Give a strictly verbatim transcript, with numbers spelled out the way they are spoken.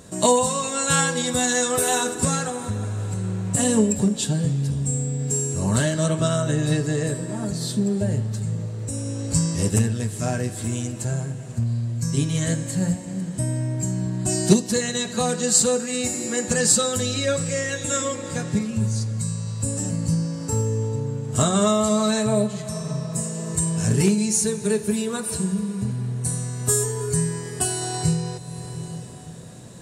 Oh, l'anima è un acquaro, è un concetto, non è normale vederla sul letto, vederle fare finta di niente. Tu te ne accorgi e sorridi, mentre sono io che non capisco. Oh, è logico, arrivi sempre prima tu.